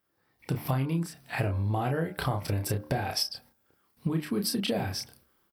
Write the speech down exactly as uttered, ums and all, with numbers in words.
The findings had a moderate confidence at best, which would suggest